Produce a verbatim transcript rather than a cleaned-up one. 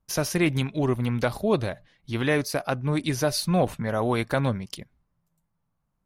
со средним уровнем дохода являются одной из основ мировой экономики.